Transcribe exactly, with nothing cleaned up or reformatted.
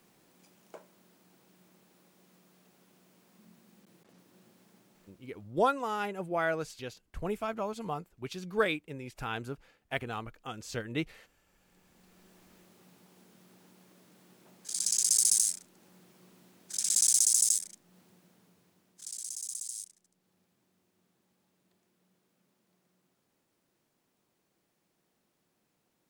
You get one line of wireless, just twenty-five dollars a month, which is great in these times of economic uncertainty.